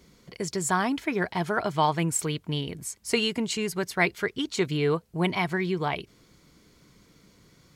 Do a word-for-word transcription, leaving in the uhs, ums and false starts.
is designed for your ever-evolving sleep needs, so you can choose what's right for each of you whenever you like.